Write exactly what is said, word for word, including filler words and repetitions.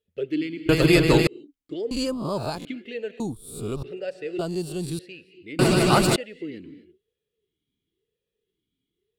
ఇబ్బందిలేని ప్రక్రియతో కోంబియం vacuum cleaner కు సులభంగా సేవలు అందించడం చూసి నేను ఆశ్చర్యపోయాను.